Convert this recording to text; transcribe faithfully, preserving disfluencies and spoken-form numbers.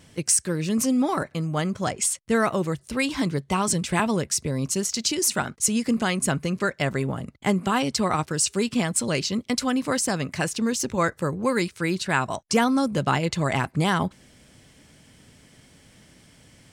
excursions, and more in one place. There are over three hundred thousand travel experiences to choose from, so you can find something for everyone. And Viator offers free cancellation and twenty-four seven customer support for worry-free travel. Download the Viator app now.